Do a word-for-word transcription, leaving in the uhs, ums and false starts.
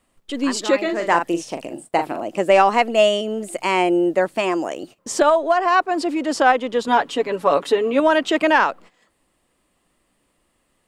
Do these I'm chickens? I'm going to adopt these chickens, definitely, because they all have names and they're family. So what happens if you decide you're just not chicken folks and you want to chicken out?